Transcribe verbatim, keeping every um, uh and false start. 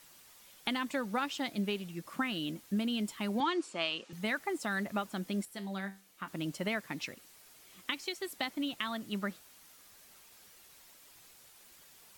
And after Russia invaded Ukraine, many in Taiwan say they're concerned about something similar happening to their country. Axios' Bethany Allen Ibrahim